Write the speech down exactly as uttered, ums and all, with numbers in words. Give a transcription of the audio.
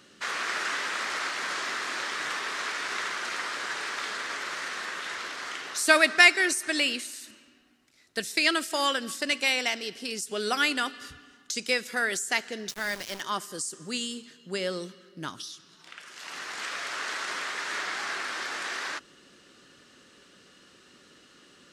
So it beggars belief that Fianna Fáil and Fine Gael M E Ps will line up to give her a second term in office. We will not.